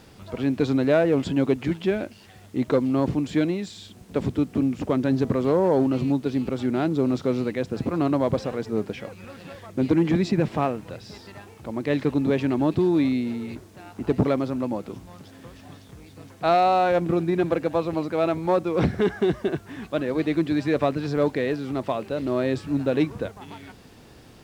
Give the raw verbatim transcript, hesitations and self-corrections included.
Presentes en allà, hi ha un senyor que et jutja i com no funcionis t'ha fotut uns quants anys de presó o unes multes impressionants o unes coses d'aquestes, però no, no va passar res de tot això. Vam tenir un judici de faltes, com aquell que condueix una moto i, i té problemes amb la moto. Ah, em rondinen perquè posa amb els que van amb moto. Bueno, jo vull dir que un judici de faltes ja sabeu què és, és una falta, no és un delicte.